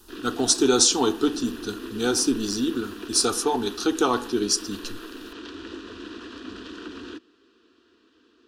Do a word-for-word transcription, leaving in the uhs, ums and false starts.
La constellation est petite, mais assez visible, et sa forme est très caractéristique.